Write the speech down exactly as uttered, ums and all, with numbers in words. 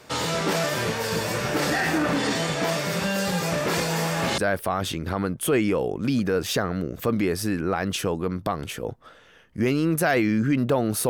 在发行他们最有利的项目，分别是篮球跟棒球。原因在于运动收